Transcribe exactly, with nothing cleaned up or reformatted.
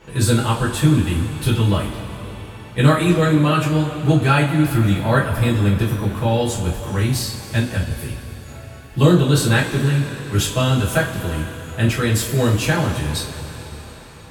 is an opportunity to delight. In our e-learning module, we'll guide you through the art of handling difficult calls with grace and empathy. Learn to listen actively, respond effectively, and transform challenges